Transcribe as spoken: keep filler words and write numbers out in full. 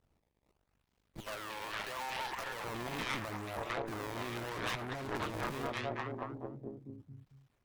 Baina lehenengo txandan